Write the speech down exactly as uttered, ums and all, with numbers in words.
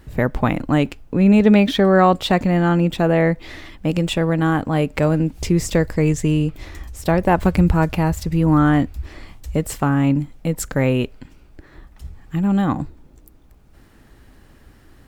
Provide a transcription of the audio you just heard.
Fair point. Like, we need to make sure we're all checking in on each other, making sure we're not like going too stir crazy. Start that fucking podcast if you want. It's fine. It's great. I don't know.